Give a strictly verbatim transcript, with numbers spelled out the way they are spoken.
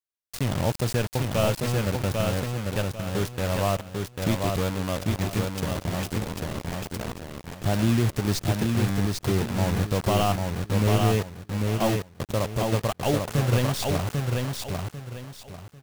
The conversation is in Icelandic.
síðan oftast er fólk að segja mér hvað sem er gerast með þú veist þegar það var tvítugt og er núna tvítugt og er núna það er líktilega skiptir líktilega skiptir mál þetta var bara meiri meiri þetta var bara ákveðin reynsla